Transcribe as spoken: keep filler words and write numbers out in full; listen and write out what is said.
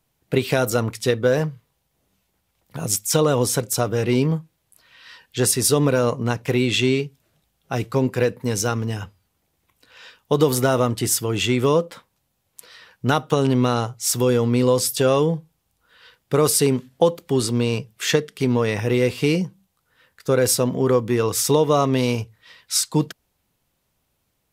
prichádzam k Tebe a z celého srdca verím, že si zomrel na kríži aj konkrétne za mňa. Odovzdávam Ti svoj život, naplň ma svojou milosťou, prosím, odpusť mi všetky moje hriechy, ktoré som urobil slovami, skutkami